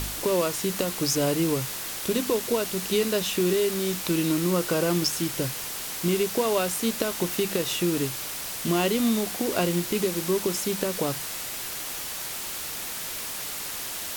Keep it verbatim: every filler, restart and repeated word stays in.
kwa wa sita kuzaliwa. Tulipokuwa tukienda shuleni tulinunua kalamu sita. Nilikuwa wa sita kufika shule. Mwalimu mkuu alinipiga viboko sita kwa